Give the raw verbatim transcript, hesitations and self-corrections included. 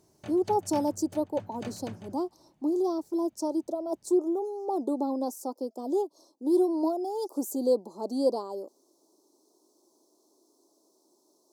एउटा चलचित्रको अडिसन हुँदा मैले आफूलाई चरित्रमा चुर्लुम्म डुबाउन सकेकाले मेरो मनै खुसीले भरिएर आयो।